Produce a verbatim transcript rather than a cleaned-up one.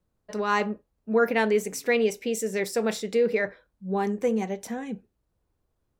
While I'm working on these extraneous pieces, there's so much to do here. One thing at a time.